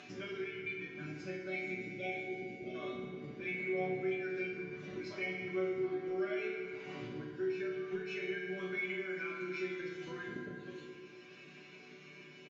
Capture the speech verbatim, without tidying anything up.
And say thank you today. Uh, thank you all for being here. Thank you for standing with for the parade. We appreciate, appreciate everyone being here, and I appreciate this parade.